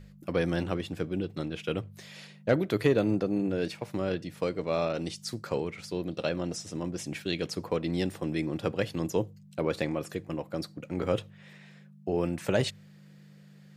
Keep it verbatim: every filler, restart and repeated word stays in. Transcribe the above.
Aber immerhin habe ich einen Verbündeten an der Stelle. Ja gut, okay, dann, dann ich hoffe mal, die Folge war nicht zu chaotisch. So mit drei Mann ist es immer ein bisschen schwieriger zu koordinieren, von wegen Unterbrechen und so. Aber ich denke mal, das kriegt man auch ganz gut angehört. Und vielleicht